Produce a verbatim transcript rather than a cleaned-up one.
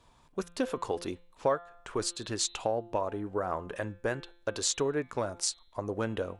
With difficulty, Clark twisted his tall body round and bent a distorted glance on the window.